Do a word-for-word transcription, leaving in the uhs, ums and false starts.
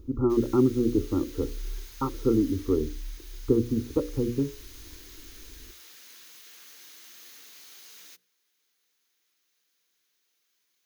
pounds Amazon gift voucher, absolutely free. Go to Spectator.